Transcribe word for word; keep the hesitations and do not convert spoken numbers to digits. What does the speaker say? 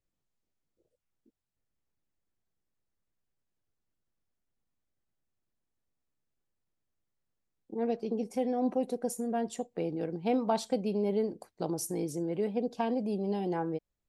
Evet, İngiltere'nin on politikasını ben çok beğeniyorum. Hem başka dinlerin kutlamasına izin veriyor, hem kendi dinine önem veriyor.